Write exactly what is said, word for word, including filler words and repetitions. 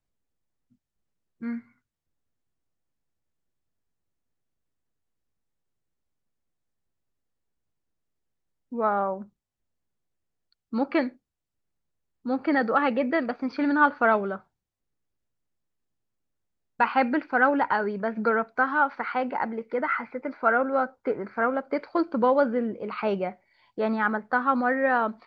مم. واو. ممكن ممكن ادوقها جدا، بس نشيل منها الفراولة. بحب الفراولة قوي، بس جربتها في حاجة قبل كده، حسيت الفراولة بت... الفراولة بتدخل تبوظ ال- الحاجة. يعني عملتها مرة.